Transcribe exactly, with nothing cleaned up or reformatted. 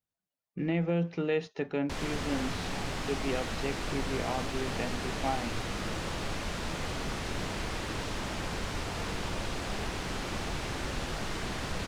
Nevertheless, the conclusions have to be objectively argued and defined.